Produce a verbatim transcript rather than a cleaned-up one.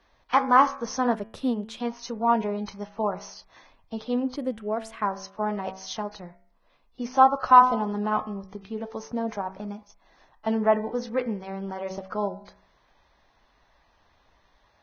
At last the son of a king chanced to wander into the forest, and came to the dwarf's house for a night's shelter. He saw the coffin on the mountain with the beautiful snowdrop in it, and read what was written there in letters of gold.